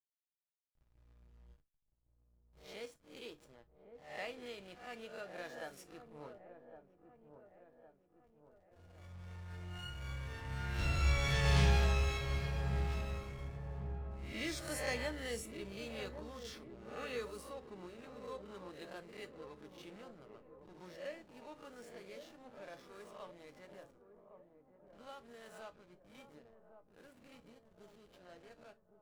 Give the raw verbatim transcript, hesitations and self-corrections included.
Часть третья. Тайная механика гражданских войн. Лишь постоянное стремление к лучшему, более высокому или удобному для конкретного подчиненного побуждает его по-настоящему хорошо исполнять обязанности. Главная заповедь лидера – разглядеть в душе человека